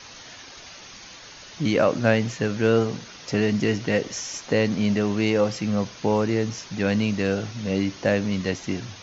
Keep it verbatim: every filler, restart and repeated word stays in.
He outlined several challenges that stand in the way of Singaporeans joining the maritime industry